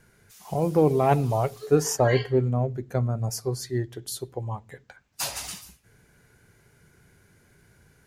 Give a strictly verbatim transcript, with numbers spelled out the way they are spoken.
Although landmarked, this site will now become an associated supermarket.